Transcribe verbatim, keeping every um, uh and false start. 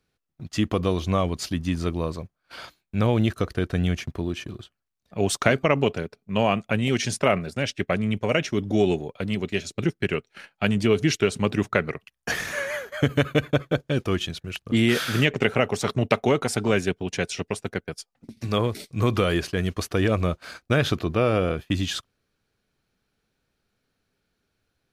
типа должна вот следить за глазом. Но у них как-то это не очень получилось. А у Skype работает, но они очень странные, знаешь, типа они не поворачивают голову, они, вот я сейчас смотрю вперед, они делают вид, что я смотрю в камеру. Это очень смешно. И в некоторых ракурсах, ну, такое косоглазие получается, что просто капец. Ну, ну да, если они постоянно, знаешь, это, да, физическое